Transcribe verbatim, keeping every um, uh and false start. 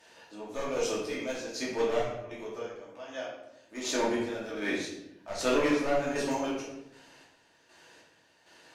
Zbog toga što tih mjesec i po dana koliko traje kampanja, vi ćemo biti na televiziji. A sa druge strane nismo mogli čuti.